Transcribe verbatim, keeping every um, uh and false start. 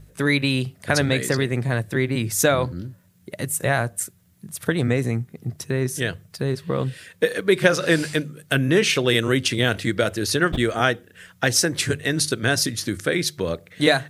three D, kind of makes everything kind of three D. So mm-hmm. it's yeah, it's it's pretty amazing in today's yeah. today's world. Because in, in initially in reaching out to you about this interview, I I sent you an instant message through Facebook. Yeah,